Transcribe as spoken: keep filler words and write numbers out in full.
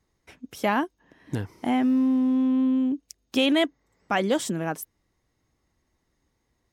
πια. Ναι. Ε, και είναι παλιός συνεργάτης